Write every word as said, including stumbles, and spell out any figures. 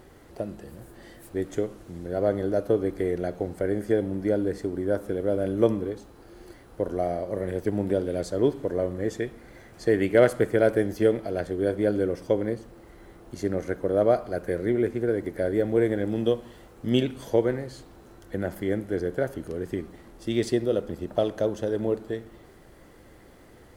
bastante, ¿no? De hecho, me daban el dato de que en la Conferencia Mundial de Seguridad celebrada en Londres por la Organización Mundial de la Salud, por la O M S, se dedicaba especial atención a la seguridad vial de los jóvenes y se nos recordaba la terrible cifra de que cada día mueren en el mundo mil jóvenes en accidentes de tráfico. Es decir, sigue siendo la principal causa de muerte